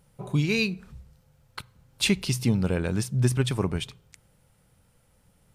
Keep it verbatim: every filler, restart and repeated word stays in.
cu ei, ce chestiuni rele? Despre ce vorbești?